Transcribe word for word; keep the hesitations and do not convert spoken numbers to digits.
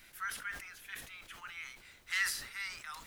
First Corinthians fifteen twenty-eight. His, he, oh,